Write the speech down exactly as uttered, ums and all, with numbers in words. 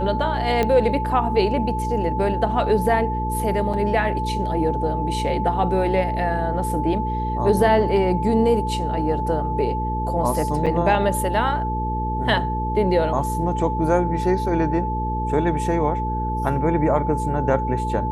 da böyle bir kahveyle bitirilir. Böyle daha özel seremoniler için ayırdığım bir şey. Daha böyle nasıl diyeyim, Anladım. özel günler için ayırdığım bir konsept Aslında... benim. Ben mesela heh, dinliyorum. Aslında çok güzel bir şey söyledin. Şöyle bir şey var. Hani böyle bir arkadaşınla dertleşeceksin.